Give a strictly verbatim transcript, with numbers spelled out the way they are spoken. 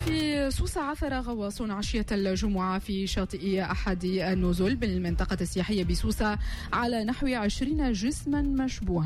في سوسة عثر غواص عشية الجمعة في شاطئ أحد النزل بالمنطقة السياحية بسوسة على نحو عشرين جسما مشبوها.